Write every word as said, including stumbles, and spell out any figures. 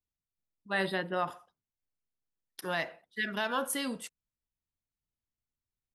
Ouais, j'adore. Ouais. J'aime vraiment, tu sais, où tu...